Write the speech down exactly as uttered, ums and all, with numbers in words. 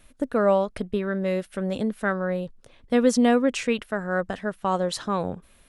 the girl could be removed from the infirmary, there was no retreat for her but her father's home.